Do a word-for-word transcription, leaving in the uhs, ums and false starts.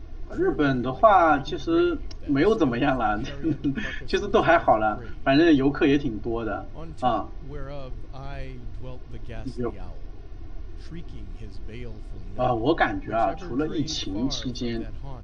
日本的话其实没有怎么样了，其实都还好了，反正游客也挺多的啊。有啊，我感觉啊，除了疫情期间。